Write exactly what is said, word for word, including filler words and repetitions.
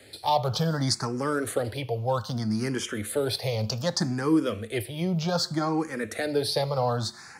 opportunities to learn from people working in the industry firsthand, to get to know them. If you just go and attend those seminars